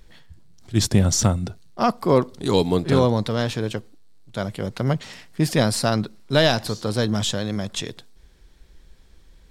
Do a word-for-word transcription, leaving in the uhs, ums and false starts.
Christian Sand. Akkor jól mondtam. Jól mondtam elsőre, csak utána kivettem meg. Christian Sand lejátszotta az egymás elleni meccsét.